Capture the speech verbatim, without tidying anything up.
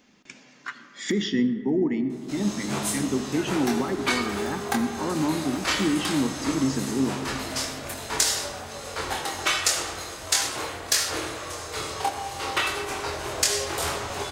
Fishing, boating, camping, and occasional whitewater rafting are among the recreational activities available.